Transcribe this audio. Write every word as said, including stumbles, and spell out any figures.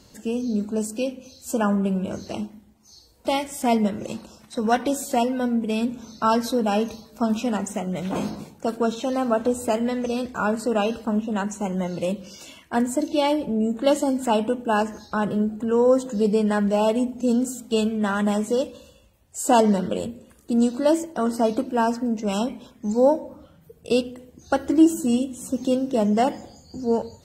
के न्यूक्लियस के सराउंडिंग में होता है cell membrane. So what is cell membrane? Also right function of cell membrane. तो क्वेश्चन है what is cell membrane? Also right function of cell membrane. Answer क्या है? Nucleus and cytoplasm are enclosed with in a very thin skin known as a cell membrane. कि nucleus और cytoplasm जो है वो एक पतली सी स्किन के अंदर वो